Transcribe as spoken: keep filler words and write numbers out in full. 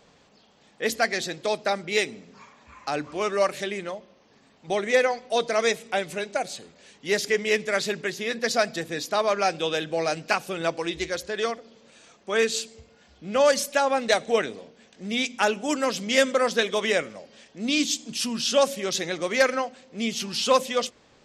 esta que sentó tan bien al pueblo argelino, volvieron otra vez a enfrentarse. Y es que mientras el presidente Sánchez estaba hablando del volantazo en la política exterior, pues no estaban de acuerdo ni algunos miembros del Gobierno, ni sus socios en el Gobierno, ni sus socios